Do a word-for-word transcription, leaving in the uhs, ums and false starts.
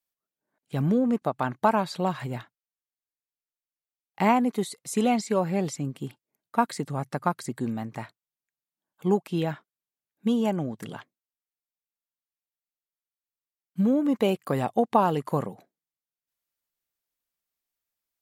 Ja Muumipapan paras lahja. Äänitys Silensio Helsinki kaksituhattakaksikymmentä. Lukija Miia Nuutila. Muumipeikko ja opaalikoru.